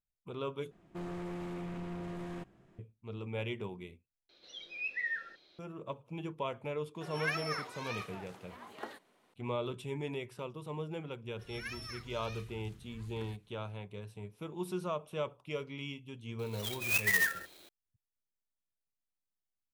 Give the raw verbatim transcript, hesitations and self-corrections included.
मतलब एक- मतलब मैरिड हो गए, फिर अपने जो पार्टनर है उसको समझने में कुछ समय निकल जाता है। कि मान लो छह महीने एक साल तो समझने में लग जाते हैं एक दूसरे की आदतें चीजें क्या हैं कैसे हैं, फिर उस हिसाब से आपकी अगली जो जीवन है वो डिसाइड होता है।